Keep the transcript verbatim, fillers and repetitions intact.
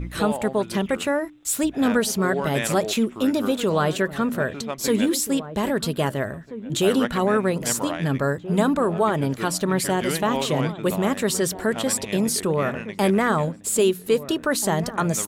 Comfortable temperature? Sleep Number smart beds let you individualize your comfort, so you sleep better together. J D Power ranks Sleep Number number one in customer satisfaction with mattresses purchased in-store. And now, save fifty percent on the